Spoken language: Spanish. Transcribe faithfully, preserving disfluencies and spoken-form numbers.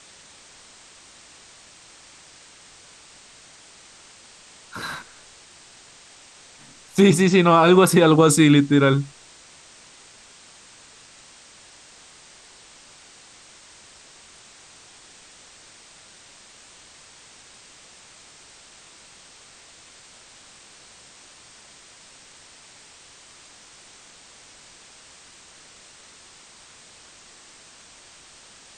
Sí, sí, sí, no, algo así, algo así, literal.